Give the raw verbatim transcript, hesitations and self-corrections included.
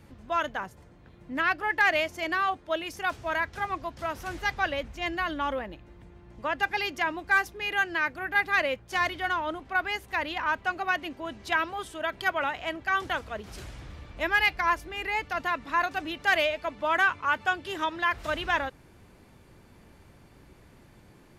बरदास्त नागरोटारे सेना और पुलिस पराक्रम को प्रशंसा कले जनरल नरवणे। गतकाली जम्मू काश्मीर नागरोटा ठारे चार जन अनुप्रवेशकारी आतंकवादी को जम्मू सुरक्षा बल एनकाउंटर करिछि। एमाने काश्मीर रे तथा भारत भितर एक बड़ आतंकी हमला करिवार